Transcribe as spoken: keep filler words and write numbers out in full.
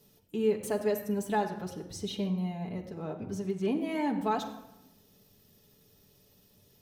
И, соответственно, сразу после посещения этого заведения важно